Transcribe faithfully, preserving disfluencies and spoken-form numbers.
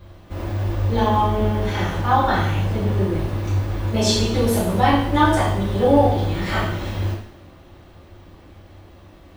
ลองหาเป้าหมายอื่นๆในชีวิตดูสมมติว่านอกจากมีลูกอย่างเงี้ยค่ะ